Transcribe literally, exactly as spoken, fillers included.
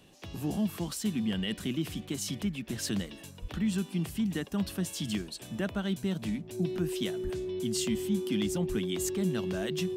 Vous renforcez le bien-être et l'efficacité du personnel. Plus aucune file d'attente fastidieuse, d'appareils perdus ou peu fiables. Il suffit que les employés scannent leur badge